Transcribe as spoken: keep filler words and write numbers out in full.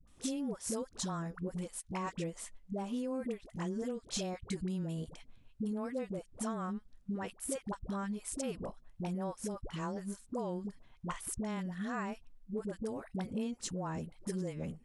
King was so charmed with his actress that he ordered a little chair to be made, in order that Tom might sit upon his table, and also a palace of gold, a span high, with a door an inch wide, to live in.